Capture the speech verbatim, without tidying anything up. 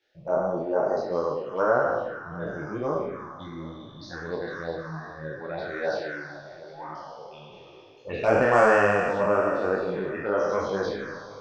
Ah, ya, eso, prueba en el futuro y y seguro que será una de buenas ideas y y bueno, está el tema de, como tú has dicho, de que necesito las cosas